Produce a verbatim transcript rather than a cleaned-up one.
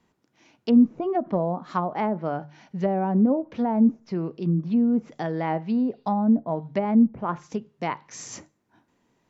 In Singapore, however, there are no plans to induce a levy on or ban plastic bags.